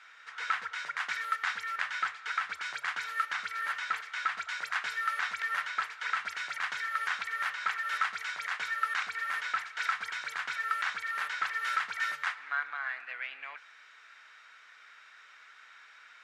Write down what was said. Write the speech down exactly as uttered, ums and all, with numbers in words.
In my mind, there ain't no